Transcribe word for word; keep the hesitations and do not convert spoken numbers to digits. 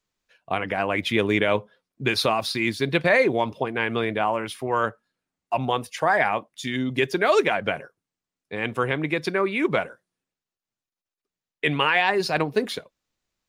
on a guy like Giolito this offseason to pay one point nine million dollars for a month tryout to get to know the guy better and for him to get to know you better. In my eyes, I don't think so.